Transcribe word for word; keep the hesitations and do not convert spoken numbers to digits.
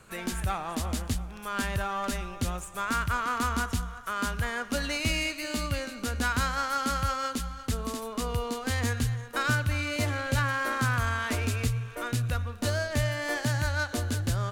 Star, my darling, cross my heart, I'll never leave you in the dark. Oh, and I'll be alive on top of the